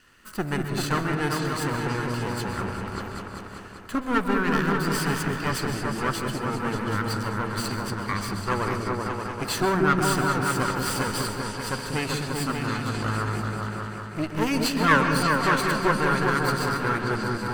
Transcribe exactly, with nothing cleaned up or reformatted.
To make a showy message of ovarian cancer. Tumor ovarian helps assess the cancer of the worst tumor ovarian masses of overseas and possibility. It's showing up essential sepsis, septation, submarine. The age helps, of course, tumor ovarian masses is very good.